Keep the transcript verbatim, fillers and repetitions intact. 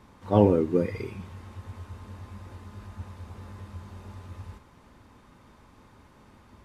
colorway